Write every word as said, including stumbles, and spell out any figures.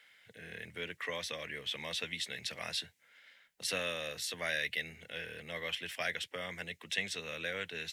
uh, Inverted Cross Audio, som også har vist noget interesse. Og så, så var jeg igen øh, nok også lidt fræk at spørge, om han ikke kunne tænke sig at lave et,